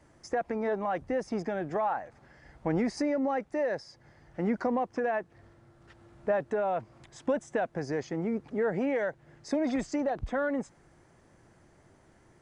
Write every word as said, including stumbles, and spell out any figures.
Stepping in like this, he's going to drive. When you see him like this, and you come up to that, that uh, split step position, you, you're here. As soon as you see that turn and